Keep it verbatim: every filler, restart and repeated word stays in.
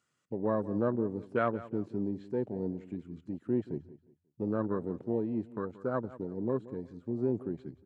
But while the number of establishments in these staple industries was decreasing, the number of employees per establishment in most cases was increasing.